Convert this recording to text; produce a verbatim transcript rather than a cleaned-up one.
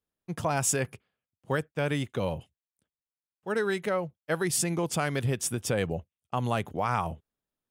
classic Puerto Rico. Puerto Rico, every single time it hits the table, I'm like, wow,